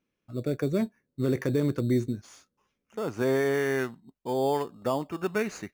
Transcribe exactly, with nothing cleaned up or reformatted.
על הפרק הזה, ולקדם את הביזנס. זה all down to the basic.